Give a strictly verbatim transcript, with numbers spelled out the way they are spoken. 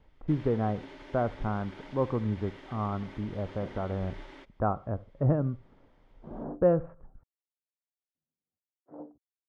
Tuesday night, Fast Times, local music on B F F dot F M. Best